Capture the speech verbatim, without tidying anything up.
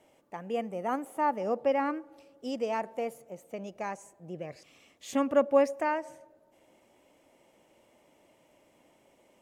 también de danza, de ópera y de artes escénicas diversas. Son propuestas